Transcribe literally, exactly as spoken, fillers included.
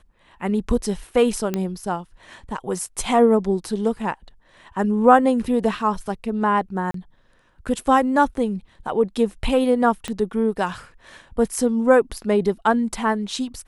and he put a face on himself that was terrible to look at, and running through the house like a madman, could find nothing that would give pain enough to the Gruagach but some ropes made of untanned sheep's